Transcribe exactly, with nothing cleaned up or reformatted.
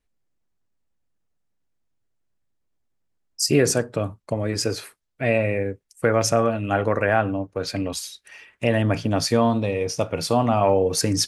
Sí, exacto. Como dices, eh, fue basado en algo real, ¿no? Pues en los, en la imaginación de esta persona o se